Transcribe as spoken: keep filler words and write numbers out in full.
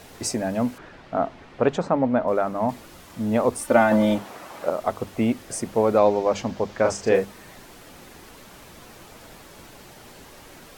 si na ňom. Prečo samotné Oľano neodstráni, ako ty si povedal vo vašom podcaste,